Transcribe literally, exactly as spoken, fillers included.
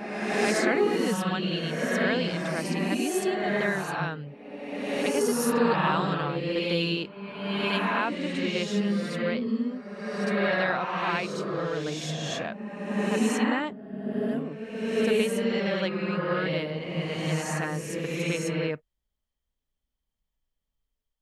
I started with this one meeting. It's really interesting. Have you seen that there's um I guess it's through Al-Anon, but they they have the traditions written to where they're applied to a relationship. Have you seen that? No. So basically they're like reworded in, in a sense, but it's basically